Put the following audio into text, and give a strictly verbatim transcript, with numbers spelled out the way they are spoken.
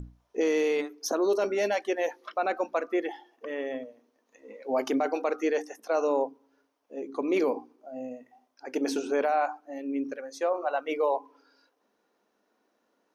Eh, saludo también a quienes van a compartir, eh, eh, o a quien va a compartir este estrado eh, conmigo, eh, a quien me sucederá en mi intervención, al amigo